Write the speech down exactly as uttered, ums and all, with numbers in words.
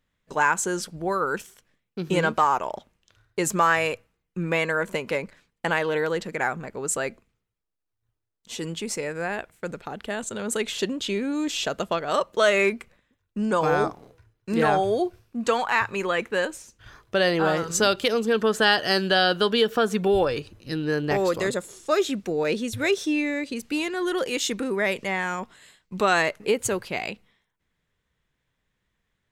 glasses worth mm-hmm. in a bottle is my manner of thinking. And I literally took it out. Michael was like, shouldn't you say that for the podcast? And I was like, shouldn't you shut the fuck up? Like, no, wow. no, yeah. don't at me like this. But anyway, um, so Caitlin's going to post that, and uh, there'll be a fuzzy boy in the next oh, one. Oh, there's a fuzzy boy. He's right here. He's being a little Ishibu right now, but it's okay.